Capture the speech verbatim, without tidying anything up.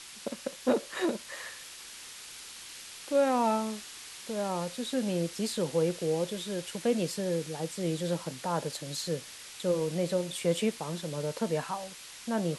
对啊，对啊，就是你即使回国，就是除非你是来自于就是很大的城市，就那种学区房什么的特别好，那你